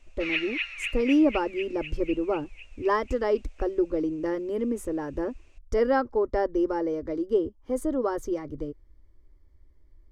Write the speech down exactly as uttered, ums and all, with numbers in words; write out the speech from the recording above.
ಪಟ್ಟಣವು ಸ್ಥಳೀಯವಾಗಿ ಲಭ್ಯವಿರುವ ಲ್ಯಾಟರೈಟ್ ಕಲ್ಲುಗಳಿಂದ ನಿರ್ಮಿಸಲಾದ ಟೆರ್ರಾಕೋಟಾ ದೇವಾಲಯಗಳಿಗೆ ಹೆಸರುವಾಸಿಯಾಗಿದೆ.